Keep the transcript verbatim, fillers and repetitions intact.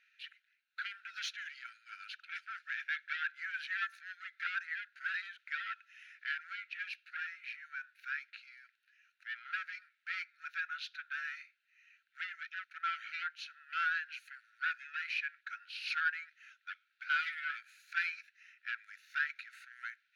Come to the studio with us. Glory to God. You was here before we got here. Praise God. And we just praise you and thank you for living big within us today. We open our hearts and minds for revelation concerning the power of faith, and we thank you for it.